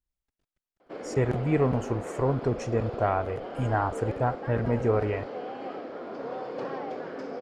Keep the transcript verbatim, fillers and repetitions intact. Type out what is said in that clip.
Servirono sul fronte occidentale, in Africa, nel Medio Oriente.